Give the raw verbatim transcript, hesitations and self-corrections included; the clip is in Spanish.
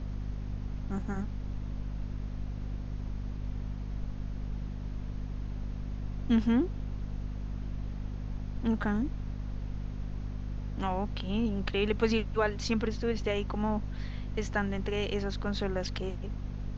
Ujú. Ujú. Ok. Ok, increíble. Pues igual siempre estuviste ahí como estando entre esas consolas que